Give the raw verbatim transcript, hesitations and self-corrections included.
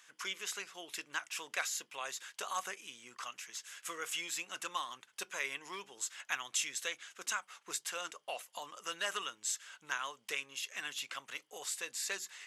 previously halted natural gas supplies to other E U countries for refusing a demand to pay in rubles, and on Tuesday the tap was turned off on the Netherlands. Now Danish energy company Ørsted says